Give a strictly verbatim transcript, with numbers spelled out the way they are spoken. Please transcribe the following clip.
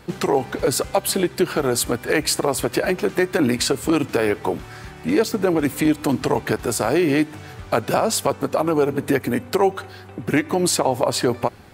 trok is absoluut toegerus met extras wat jy eintlik net in luxe voertuie kom. Die eerste ding wat die vier ton trok het, is hy het A D A S, wat met ander woorde beteken die trok breek homself as jou